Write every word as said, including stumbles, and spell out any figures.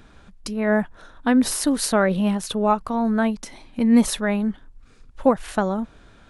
Dear, I'm so sorry he has to walk all night in this rain. Poor fellow.